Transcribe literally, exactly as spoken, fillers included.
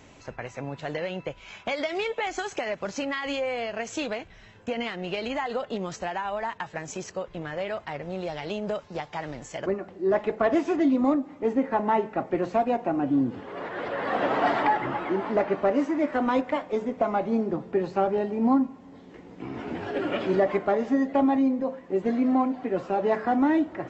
Se parece mucho al de veinte. El de mil pesos, que de por sí nadie recibe, tiene a Miguel Hidalgo y mostrará ahora a Francisco I. Madero, a Hermilia Galindo y a Carmen Cerda. Bueno, la que parece de limón es de Jamaica, pero sabe a tamarindo. La que parece de Jamaica es de tamarindo, pero sabe a limón. Y la que parece de tamarindo es de limón, pero sabe a Jamaica.